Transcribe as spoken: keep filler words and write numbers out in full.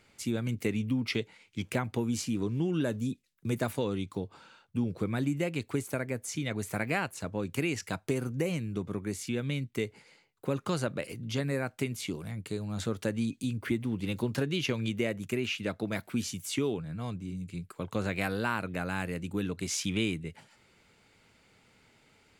progressivamente riduce il campo visivo, nulla di metaforico dunque, ma l'idea che questa ragazzina, questa ragazza poi cresca perdendo progressivamente qualcosa, beh, genera attenzione, anche una sorta di inquietudine, contraddice ogni idea di crescita come acquisizione, no? Di, di qualcosa che allarga l'area di quello che si vede.